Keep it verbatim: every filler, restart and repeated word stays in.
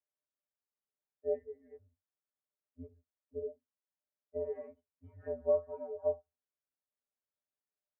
人間はその